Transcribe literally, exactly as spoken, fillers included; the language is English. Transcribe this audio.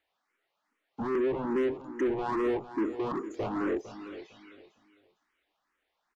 We will meet tomorrow before sunrise.